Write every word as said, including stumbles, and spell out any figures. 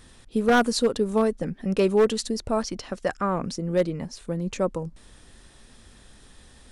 He rather sought to avoid them, and gave orders to his party to have their arms in readiness for any trouble.